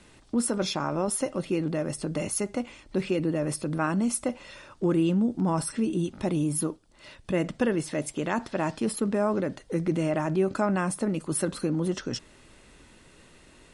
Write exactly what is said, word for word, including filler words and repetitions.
Usavršavao se od hiljadu devetsto desete. do hiljadu devetsto dvanaeste. u Rimu, Moskvi i Parizu. Pred Prvi svjetski rat vratio se u Beograd, gde je radio kao nastavnik u Srpskoj muzičkoj školi.